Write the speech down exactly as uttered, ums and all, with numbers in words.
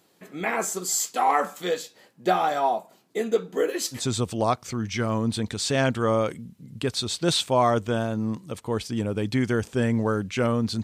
Massive starfish die off. In the British... Pieces of luck through Jones and Cassandra gets us this far. Then, of course, you know, they do their thing where Jones and